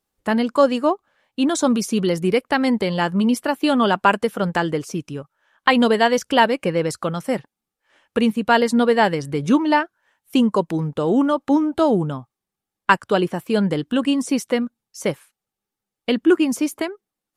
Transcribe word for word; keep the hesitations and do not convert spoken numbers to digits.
dan el código y no son visibles directamente en la administración o la parte frontal del sitio. Hay novedades clave que debes conocer. Principales novedades de Joomla cinco punto uno punto uno. Actualización del Plugin System S E F. El Plugin System